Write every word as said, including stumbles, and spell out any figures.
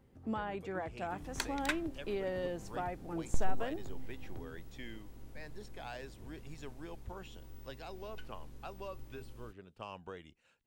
My direct office line is five one seven. His obituary to, man, this guy is re- he's a real person. Like, I love Tom. I love this version of Tom Brady.